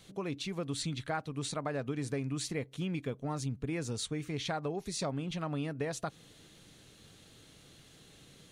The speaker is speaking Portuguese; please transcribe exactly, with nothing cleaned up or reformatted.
A coletiva do Sindicato dos Trabalhadores da Indústria Química com as empresas foi fechada oficialmente na manhã desta